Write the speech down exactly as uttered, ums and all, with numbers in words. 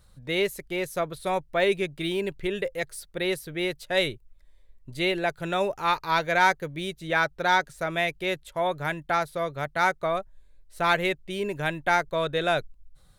देश के सबसँ पैघ ग्रीनफील्ड एक्सप्रेसवे छै, जे लखनउ आ आगराक बीच यात्राक समयकेँ छओ घण्टासँ घटा कऽ साढ़े तीन घण्टा कऽ देलक।